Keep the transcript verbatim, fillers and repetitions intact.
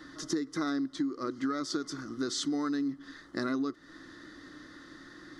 to take time to address it this morning, and I look